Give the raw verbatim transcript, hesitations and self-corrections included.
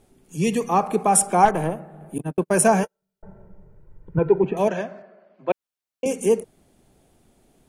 ये जो आपके पास कार्ड है ये ना तो पैसा है ना तो कुछ और है, बल्कि एक